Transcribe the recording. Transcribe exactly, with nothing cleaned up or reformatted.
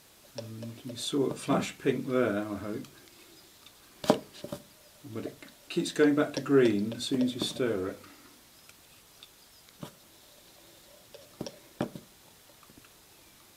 And you saw it flash pink there, I hope. But it keeps going back to green as soon as you stir it.